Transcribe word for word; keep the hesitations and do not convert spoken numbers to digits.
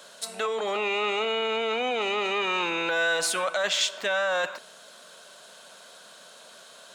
يصدر الناس أشتاتا